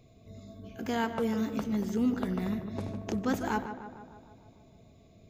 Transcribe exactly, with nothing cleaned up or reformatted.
अगर आपको यहाँ इसमें जूम करना है तो बस आप